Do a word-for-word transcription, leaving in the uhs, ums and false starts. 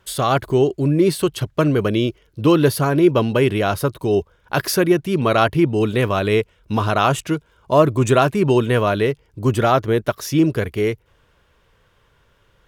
ساٹھ کو انیس سو چھپن میں بنی دو لسانی بمبئی ریاست کو اکثریتی مراٹھی بولنے والے مہاراشٹر اور گجراتی بولنے والے گجرات میں تقسیم کر کے